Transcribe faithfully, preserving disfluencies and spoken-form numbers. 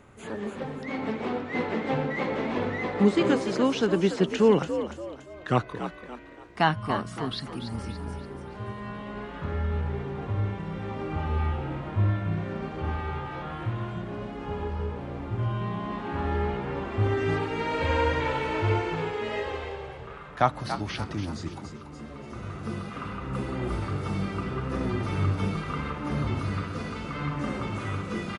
Muzika se sluša da bi se čula. Kako? Kako slušati muziku? Kako slušati muziku?